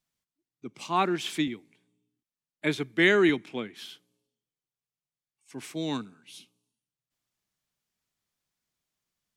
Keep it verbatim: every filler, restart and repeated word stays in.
the potter's field as a burial place for foreigners.